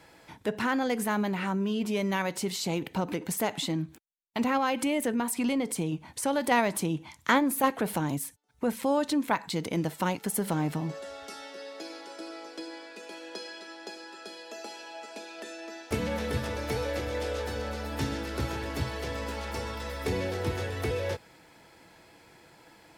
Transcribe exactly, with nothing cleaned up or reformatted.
The panel examined how media narratives shaped public perception, and how ideas of masculinity, solidarity, and sacrifice were forged and fractured in the fight for survival.